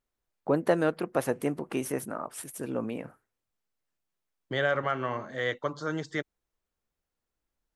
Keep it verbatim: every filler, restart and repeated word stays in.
Cuéntame otro pasatiempo que dices, no, pues esto es lo mío. Mira, hermano, eh, ¿cuántos años tienes?